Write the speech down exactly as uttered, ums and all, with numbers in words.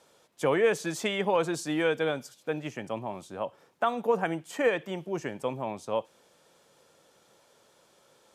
九月十七或者是十一月这个登记选总统的时候，当郭台铭确定不选总统的时候。